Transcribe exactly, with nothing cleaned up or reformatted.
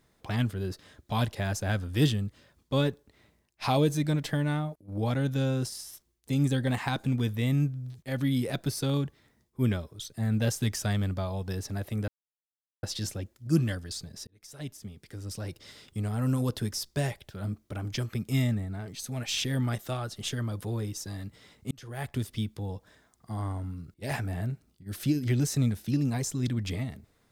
plan for this podcast. I have a vision, but how is it going to turn out? What are the things that are going to happen within every episode? Who knows? And that's the excitement about all this. And I think that that's just like good nervousness. It excites me because it's like, you know, I don't know what to expect, but I'm, but I'm jumping in and I just want to share my thoughts and share my voice and interact with people. Um, yeah, man, you're feel, you're listening to Feeling Isolated with Jan.